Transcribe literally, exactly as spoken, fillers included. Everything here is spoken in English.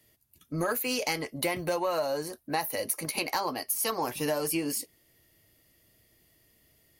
Murphy and Denboeur's methods contain elements similar to those used